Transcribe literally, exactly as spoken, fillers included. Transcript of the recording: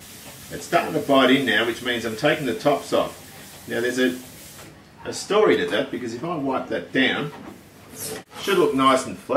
It's starting to bite in now, which means I'm taking the tops off. Now there's a, a story to that, because if I wipe that down, it should look nice and flat.